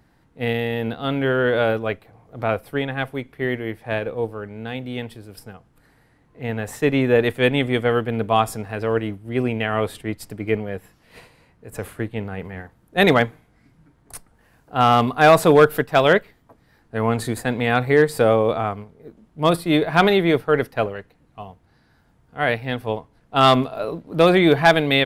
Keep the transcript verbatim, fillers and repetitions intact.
In under uh, like about a three and a half week period, we've had over ninety inches of snow. In a city that, if any of you have ever been to Boston, has already really narrow streets to begin with. It's a freaking nightmare. Anyway, um, I also work for Telerik. They're the ones who sent me out here. So um, most of you, how many of you have heard of Telerik? Oh, all right, a handful. Um, uh, those of you who haven't may